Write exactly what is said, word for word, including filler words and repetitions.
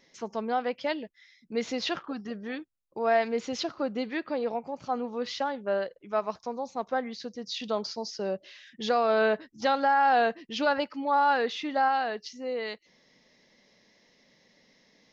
Il s'entend bien avec elle. Mais c'est sûr qu'au début, ouais, mais c'est sûr qu'au début, quand il rencontre un nouveau chien, il va, il va avoir tendance un peu à lui sauter dessus dans le sens, euh, genre, euh, viens là, euh, joue avec moi, euh, je suis là, euh, tu sais.